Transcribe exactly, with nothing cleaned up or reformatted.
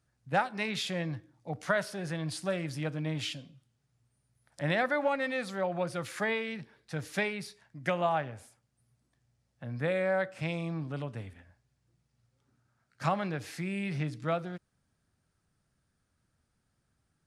that nation oppresses and enslaves the other nation. And everyone in Israel was afraid to face Goliath. And there came little David, coming to feed his brothers.